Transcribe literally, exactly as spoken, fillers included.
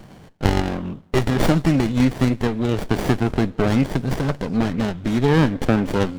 Um, is there something that you think that Will specifically brings to the set that might not be there in terms of